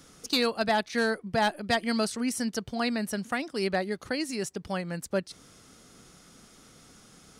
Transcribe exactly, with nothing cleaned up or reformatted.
you about your about, about your most recent deployments and frankly about your craziest deployments, but